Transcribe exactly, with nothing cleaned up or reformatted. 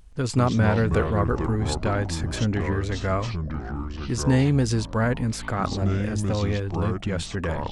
does not matter that Robert Bruce died six hundred years ago. His name is as bright in Scotland as though he had lived yesterday.